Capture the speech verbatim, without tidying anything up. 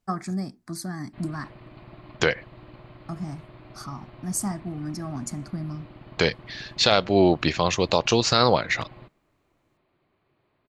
道之内，不算意外。对。OK， 好，那下一步我们就往前推吗？对，下一步，比方说到周三晚上。